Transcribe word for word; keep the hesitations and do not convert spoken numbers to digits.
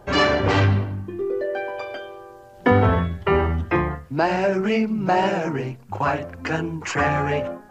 Mary, Mary, quite contrary,